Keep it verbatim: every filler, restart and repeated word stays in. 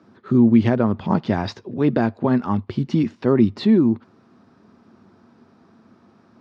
who we had on the podcast way back when on P T thirty-two,